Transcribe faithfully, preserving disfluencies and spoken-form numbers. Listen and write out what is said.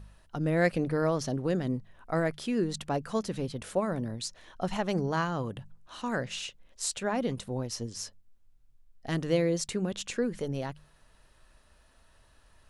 American girls and women are accused by cultivated foreigners of having loud, harsh, strident voices. And there is too much truth in the act.